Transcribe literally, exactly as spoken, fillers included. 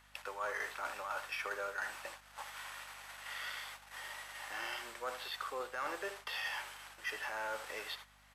The wire is not allowed to short out or anything. And once this cools down a bit, we should have a